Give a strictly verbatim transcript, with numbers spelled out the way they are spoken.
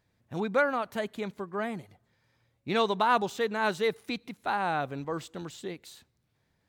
And we better not take Him for granted. You know, the Bible said in Isaiah fifty-five and verse number six,